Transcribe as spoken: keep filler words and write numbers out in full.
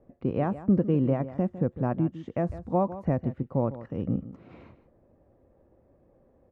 die ersten drei Lehrkräfte für Plattdeutsch erst Sprachzertifikat kriegen.